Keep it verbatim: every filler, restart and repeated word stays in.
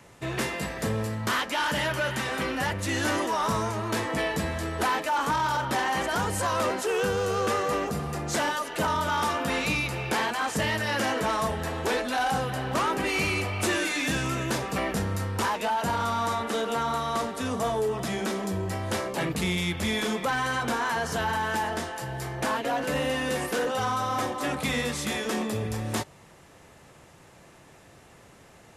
I got everything that you want, like a heart that's oh so true. Just call on me and I'll send it along with love from me to you. I got arms that long to hold you and keep you by my side. I got lips that long to kiss you.